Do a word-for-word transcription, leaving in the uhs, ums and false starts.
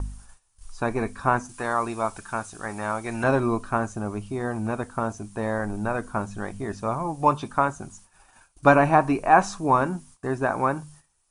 So I get a constant there. I'll leave out the constant right now. I get another little constant over here, and another constant there, and another constant right here. So a whole bunch of constants. But I have the S one, there's that one,